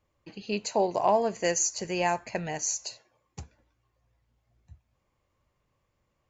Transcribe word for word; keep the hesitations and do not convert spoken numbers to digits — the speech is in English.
He told all of this to the alchemist.